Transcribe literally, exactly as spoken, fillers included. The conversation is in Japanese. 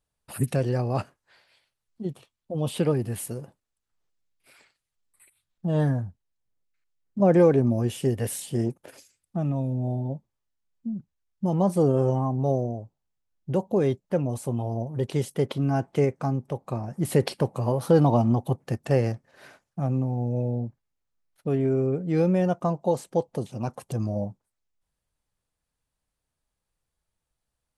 イタリアは、い面白いです。ええ。まあ、料理も美味しいですし、あのーまあ、まずはもう、どこへ行っても、その、歴史的な景観とか遺跡とか、そういうのが残ってて、あのーそういう有名な観光スポットじゃなくても、